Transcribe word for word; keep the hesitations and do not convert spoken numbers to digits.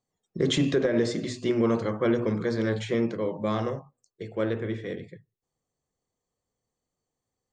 Le cittadelle si distinguono tra quelle comprese nel centro urbano e quelle periferiche.